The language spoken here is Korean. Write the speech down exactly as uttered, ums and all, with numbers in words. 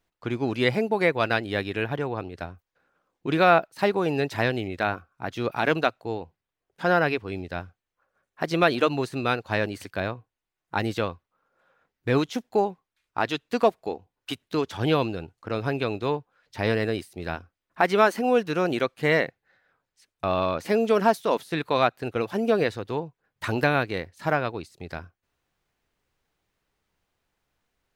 그리고 우리의 행복에 관한 이야기를 하려고 합니다. 우리가 살고 있는 자연입니다. 아주 아름답고 편안하게 보입니다. 하지만 이런 모습만 과연 있을까요? 아니죠. 매우 춥고 아주 뜨겁고 빛도 전혀 없는 그런 환경도 자연에는 있습니다. 하지만 생물들은 이렇게 어, 생존할 수 없을 것 같은 그런 환경에서도 당당하게 살아가고 있습니다.